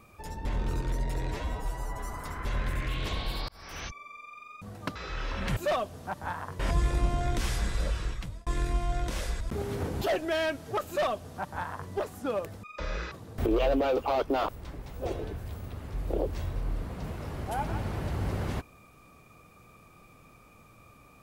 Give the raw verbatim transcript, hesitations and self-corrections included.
What's up? Kid man, what's up? What's up? We got him by the park now.